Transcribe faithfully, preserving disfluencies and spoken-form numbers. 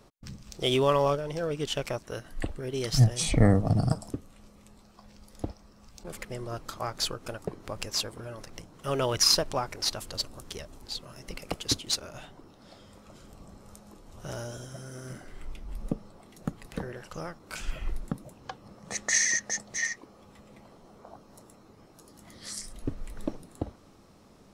Yeah, you want to log on here? We could check out the radius yeah, thing. Sure, why not? If command block clocks work on a Bukkit server, I don't think they... Oh no, it's set block and stuff doesn't work yet, so I think I could just use a... Uh... comparator clock.